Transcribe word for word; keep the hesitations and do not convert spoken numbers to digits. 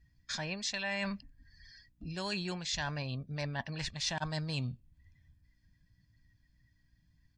החיים שלהם לא יהיו משעממים. משעממים.